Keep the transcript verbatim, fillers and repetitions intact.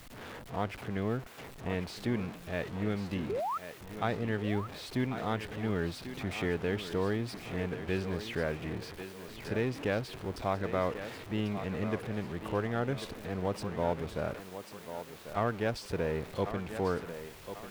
entrepreneur, and student at U M D. I interview student entrepreneurs to share their stories and business strategies. Today's guest will talk about being an independent recording artist and what's involved with that. Our guest today opened for